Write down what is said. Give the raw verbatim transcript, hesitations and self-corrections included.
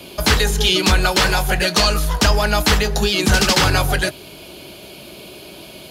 For the scheme and the one for the golf, the one for the queens and the one for the